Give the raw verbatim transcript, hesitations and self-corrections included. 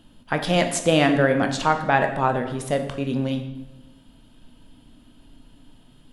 I can't stand very much talk about it, Father, he said pleadingly.